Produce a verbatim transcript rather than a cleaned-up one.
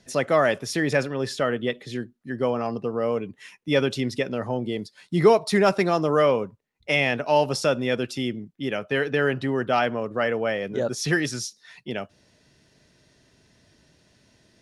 it's like, all right, the series hasn't really started yet because you're you're going onto the road and the other team's getting their home games. You go up two nothing on the road, and all of a sudden the other team, you know, they're they're in do or die mode right away, and the, yep. the series is, you know.